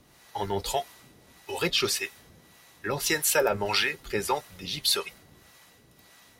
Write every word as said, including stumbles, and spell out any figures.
En entrant, au rez-de-chaussée, l'ancienne salle à manger présente des gypseries.